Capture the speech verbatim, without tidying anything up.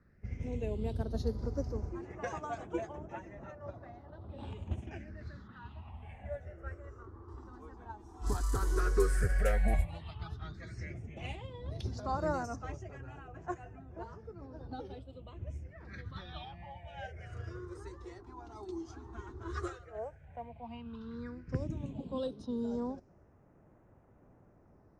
Não deu, minha cara tá cheia de protetor. A gente tá falando que ontem a gente treinou perna, porque a gente conseguiu descer a escada, e hoje a gente vai treinar. Então vai ser braço. Batata doce frango. É, estourando. Vai chegar na, vai chegar no barco, no, na festa do barco, assim, ó. No barco. Você quer, meu Araújo? Estamos com reminho, todo mundo com coletinho.